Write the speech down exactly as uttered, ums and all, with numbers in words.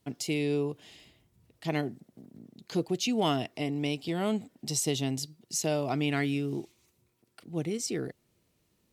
to kind of cook what you want and make your own decisions. So, I mean, are you, what is your